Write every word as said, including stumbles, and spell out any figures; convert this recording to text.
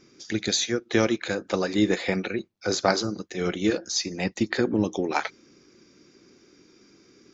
L'explicació teòrica de la llei de Henry es basa en la teoria cinètica molecular.